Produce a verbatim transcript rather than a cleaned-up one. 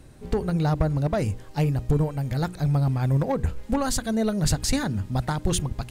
To ng laban mga bay ay napuno ng galak ang mga manonood mula sa kanilang nasaksihan matapos magpakita